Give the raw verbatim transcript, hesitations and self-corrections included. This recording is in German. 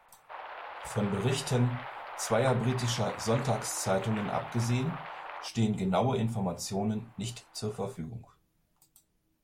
Von Berichten zweier britischer Sonntagszeitungen abgesehen, stehen genaue Informationen nicht zur Verfügung.